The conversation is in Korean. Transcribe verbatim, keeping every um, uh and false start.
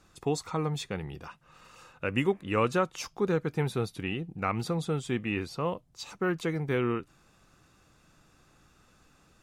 스포츠 칼럼 시간입니다. 미국 여자 축구 대표팀 선수들이 남성 선수에 비해서 차별적인 대우를